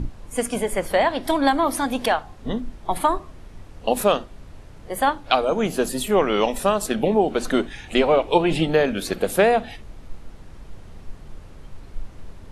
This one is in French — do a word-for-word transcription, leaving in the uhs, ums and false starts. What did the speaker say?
C'est ce qu'ils essaient de faire, ils tendent la main au syndicat. Mmh. Enfin Enfin C'est ça? Ah bah oui, ça c'est sûr, le enfin c'est le bon mot, parce que l'erreur originelle de cette affaire,